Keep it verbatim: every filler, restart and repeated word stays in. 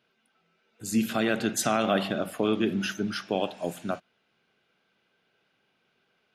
Sie feierte zahlreiche Erfolge im Schwimmsport auf